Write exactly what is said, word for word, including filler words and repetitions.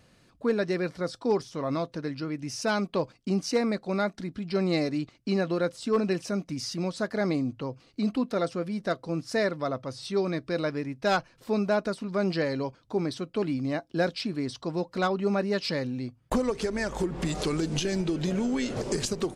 quella di aver trascorso la notte del Giovedì Santo insieme con altri prigionieri in adorazione del Santissimo Sacramento. In tutta la sua vita conserva la passione per la verità fondata sul Vangelo, come sottolinea l'arcivescovo Claudio Maria Celli. Quello che a me ha colpito leggendo di lui è stato